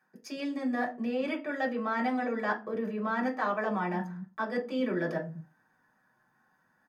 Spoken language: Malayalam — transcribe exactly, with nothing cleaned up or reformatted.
കൊച്ചിയിൽ നിന്ന് നേരിട്ടുള്ള വിമാനങ്ങളുള്ള ഒരു വിമാനത്താവളമാണ് അഗത്തിയിലുള്ളത്.